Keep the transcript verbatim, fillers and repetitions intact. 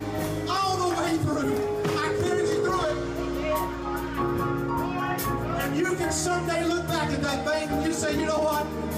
all the way through. I carried you through it. And you can someday look back at that thing and you say, you know what?